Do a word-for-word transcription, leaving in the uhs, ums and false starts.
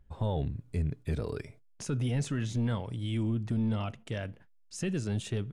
home in Italy? So the answer is no. You do not get citizenship